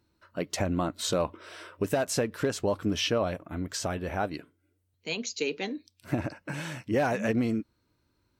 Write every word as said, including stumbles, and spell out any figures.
like ten months. So with that said, Chris, welcome to the show. I, I'm excited to have you. Thanks, Japin. Yeah, I mean,